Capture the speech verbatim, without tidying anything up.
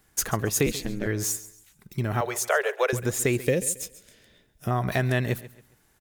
this conversation. There's, you know, how we started. What is the safest? Um, and then if